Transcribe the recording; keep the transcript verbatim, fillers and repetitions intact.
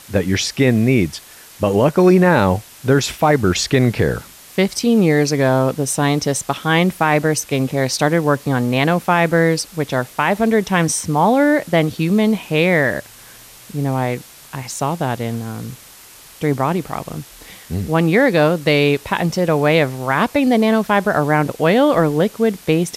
that your skin needs. But luckily now, there's Fiber Skincare. fifteen years ago, the scientists behind Fiber Skincare started working on nanofibers, which are five hundred times smaller than human hair. You know, I, I saw that in um, Three Body Problem. Mm. One year ago, they patented a way of wrapping the nanofiber around oil or liquid-based